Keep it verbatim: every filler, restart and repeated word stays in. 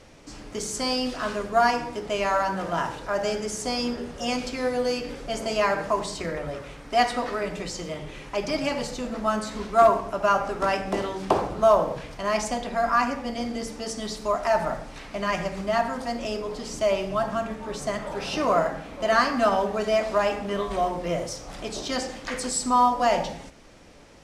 The same on the right that they are on the left? Are they the same anteriorly as they are posteriorly? That's what we're interested in. I did have a student once who wrote about the right middle lobe, and I said to her, I have been in this business forever, and I have never been able to say one hundred percent for sure that I know where that right middle lobe is. It's just, it's a small wedge.